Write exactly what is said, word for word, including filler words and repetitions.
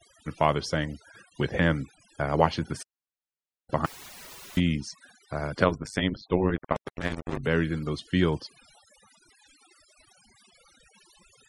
and Father sang with him, uh, watches the behind the trees, uh, tells the same story about the men who were buried in those fields.